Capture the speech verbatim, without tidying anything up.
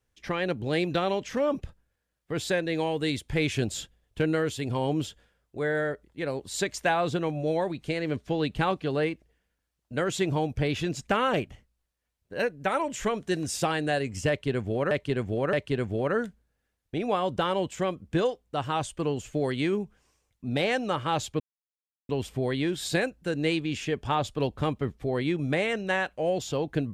trying to blame Donald Trump for sending all these patients to nursing homes where, you know, six thousand or more, we can't even fully calculate, nursing home patients died. Donald Trump didn't sign that executive order, executive order, executive order. Meanwhile, Donald Trump built the hospitals for you, manned the hospitals for you, sent the Navy ship Hospital Comfort for you, manned that also, converted